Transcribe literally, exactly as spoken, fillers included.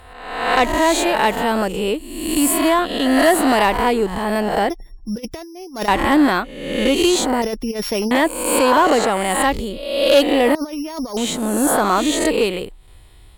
अठराशे अठरा मध्ये तिसऱ्या इंग्रज मराठा युद्धानंतर ब्रिटनने मराठ्यांना ब्रिटिश भारतीय सैन्यात सेवा बजावण्यासाठी एक लढवय्या वंश म्हणून समाविष्ट केले.